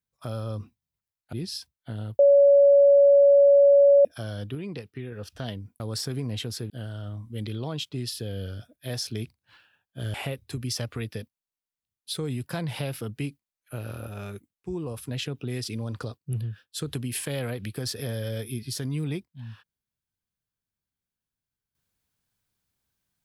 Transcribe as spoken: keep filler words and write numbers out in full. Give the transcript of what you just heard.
um, this uh, uh, during that period of time, I was serving national service. Uh, when they launched this uh, air slick, uh, had to be separated. So you can't have a big uh, pool of national players in one club. Mm-hmm. So to be fair, right, because uh, it is a new league. Mm.